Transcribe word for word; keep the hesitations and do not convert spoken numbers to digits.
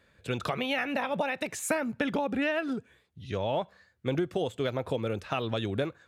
Runt, kom igen, det här var bara ett exempel, Gabriel! Ja, men du påstod att man kommer runt halva jorden.